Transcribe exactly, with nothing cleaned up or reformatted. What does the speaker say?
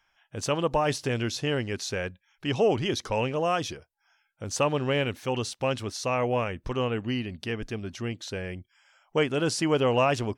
And some of the bystanders hearing it said, Behold, he is calling Elijah. And someone ran and filled a sponge with sour wine, put it on a reed, and gave it to him to drink, saying, Wait, let us see whether Elijah will